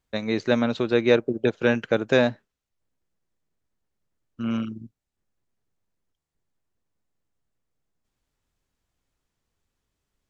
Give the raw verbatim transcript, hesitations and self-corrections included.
रहेंगे, इसलिए मैंने सोचा कि यार कुछ डिफरेंट करते हैं। हम्म।